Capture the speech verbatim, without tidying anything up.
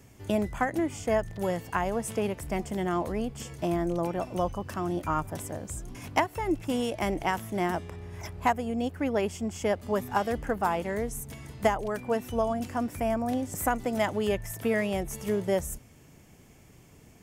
In partnership with Iowa State Extension and Outreach and local county offices. F N P and F N E P have a unique relationship with other providers that work with low-income families, something that we experience through this